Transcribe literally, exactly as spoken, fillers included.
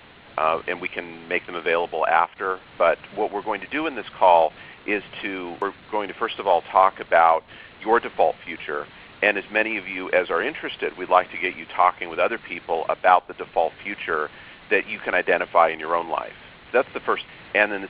uh, and we can make them available after. But what we're going to do in this call is to, we're going to first of all talk about your default future. And as many of you as are interested, we'd like to get you talking with other people about the default future that you can identify in your own life. That's the first. And then the